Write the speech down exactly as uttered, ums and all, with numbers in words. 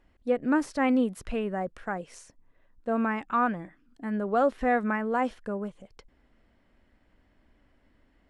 Yet must I needs pay thy price, though my honour and the welfare of my life go with it.